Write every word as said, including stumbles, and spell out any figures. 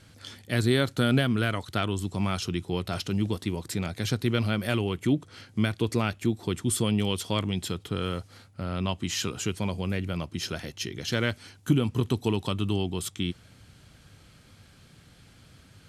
Ezért nem leraktározzuk a második oltást a nyugati vakcinák esetében, hanem eloltjuk, mert ott látjuk, hogy huszonnyolc harmincöt nap is, sőt van, ahol negyven nap is lehetséges. Erre külön protokollokat dolgoz ki